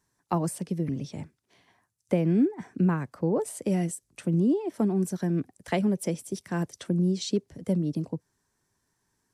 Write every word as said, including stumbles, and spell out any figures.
Außergewöhnliche. Denn Markus, er ist Trainee von unserem dreihundertsechzig Grad Traineeship der Mediengruppe.